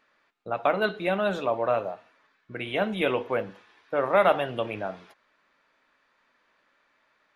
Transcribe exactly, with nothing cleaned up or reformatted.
La part del piano és elaborada, brillant i eloqüent, però rarament dominant.